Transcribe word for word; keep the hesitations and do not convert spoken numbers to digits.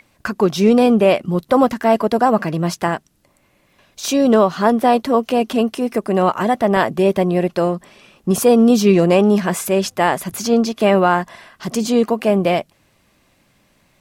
過去じゅうねんで最も高いことが分かりました。州の犯罪統計研究局の新たなデータによると、にせんにじゅうよねんに発生した殺人事件ははちじゅうごけんで、